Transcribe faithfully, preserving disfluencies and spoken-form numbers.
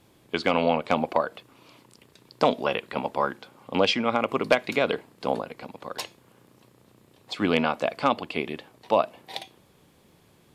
is going to want to come apart. Don't let it come apart. Unless you know how to put it back together, don't let it come apart. It's really not that complicated, but